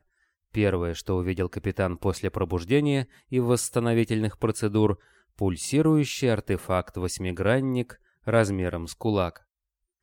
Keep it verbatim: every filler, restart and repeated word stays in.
Первое, что увидел капитан после пробуждения и восстановительных процедур, пульсирующий артефакт-восьмигранник размером с кулак.